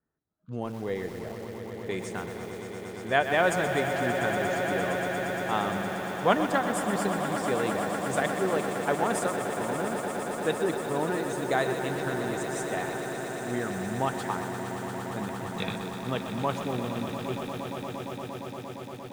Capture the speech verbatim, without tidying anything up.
one way or the other based on it. So that, that was my big Drew Cummings deal. Um, why don't we talk us through some of the U C L A guys? Because I feel like I want to start with Vrona, because I feel like Vrona is the guy that internally is a stat. We are much higher than the yeah. I'm like much more willing to